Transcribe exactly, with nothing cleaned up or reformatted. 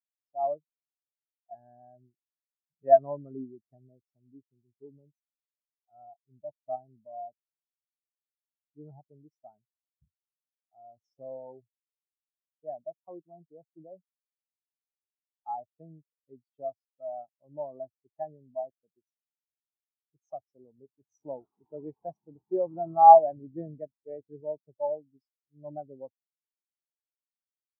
hours. And yeah, normally we can make some decent improvements uh, in that time, but it didn't happen this time. Uh, so yeah, that's how it went yesterday. I think it's just, uh, or more or less, the Canyon bike that is, it sucks a little bit. It's slow because we tested a few of them now and we didn't get great results at all, just no matter what